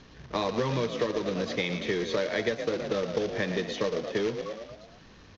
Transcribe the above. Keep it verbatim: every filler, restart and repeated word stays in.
Uh, Romo struggled in this game too, so I, I guess that the bullpen did struggle too.